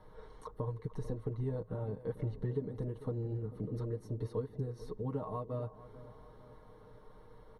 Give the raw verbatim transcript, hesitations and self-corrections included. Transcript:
Warum gibt es denn von dir äh, öffentlich Bilder im Internet von, von unserem letzten Besäufnis oder aber